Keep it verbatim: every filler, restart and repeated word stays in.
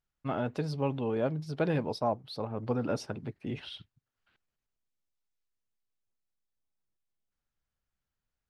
لا التنس برضو يعني بالنسبة لي هيبقى صعب بصراحة، البادل أسهل بكتير.